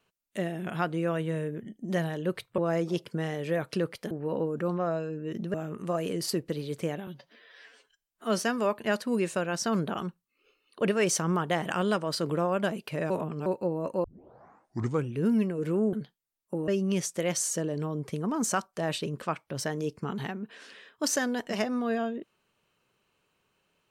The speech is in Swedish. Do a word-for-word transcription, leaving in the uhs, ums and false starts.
eh, hade jag ju den här lukt på. Jag gick med röklukten och, och de var, var, var superirriterad. Och sen var, jag tog ju förra söndagen. Och det var ju samma där. Alla var så glada i kön. Och, och, och, och det var lugn och ro. Och ingen stress eller någonting. Och man satt där sin kvart och sen gick man hem. Och sen hem och jag...